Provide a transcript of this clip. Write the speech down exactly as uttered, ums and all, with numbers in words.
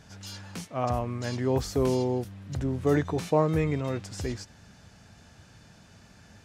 Um, and we also do vertical farming in order to save